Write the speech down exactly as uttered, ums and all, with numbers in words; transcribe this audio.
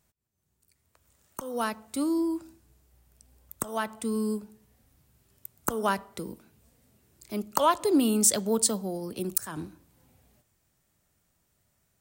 Watu, watu, watu. And watu means a water hole in Tram.